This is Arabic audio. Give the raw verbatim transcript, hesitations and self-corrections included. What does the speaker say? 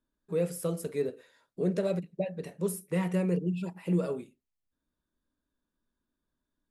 وهي في الصلصه كده. وانت بقى بت- بت- بص ده هتعمل ريحه حلوه قوي.